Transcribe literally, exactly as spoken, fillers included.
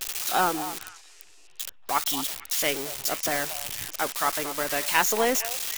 um, rocky thing up there, outcropping where the castle is.